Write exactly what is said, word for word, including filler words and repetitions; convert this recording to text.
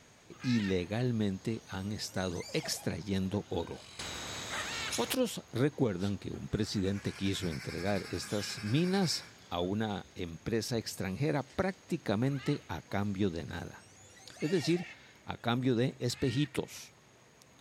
ilegalmente han estado extrayendo oro. Otros recuerdan que un presidente quiso entregar estas minas a una empresa extranjera prácticamente a cambio de nada, es decir, a cambio de espejitos.